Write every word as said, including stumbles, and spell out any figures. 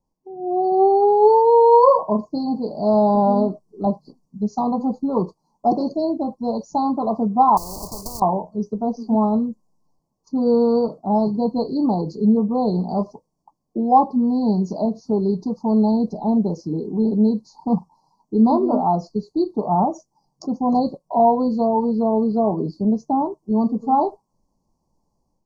or think uh, like the sound of a flute. But I think that the example of a bow, of a bow is the best one to uh, get the image in your brain of what means actually to phonate endlessly. We need to remember mm-hmm. us, to speak to us, to phonate always, always, always, always. You understand? You want to try?